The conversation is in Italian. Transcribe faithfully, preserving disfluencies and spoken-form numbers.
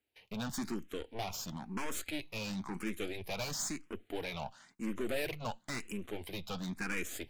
Innanzitutto, Massimo, Boschi è in conflitto di interessi oppure no? Il governo è in conflitto di interessi